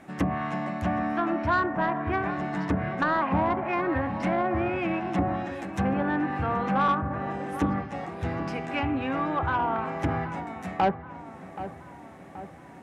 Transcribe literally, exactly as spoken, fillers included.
Sometimes I get my head in a dilly, feeling so lost, ticking you off.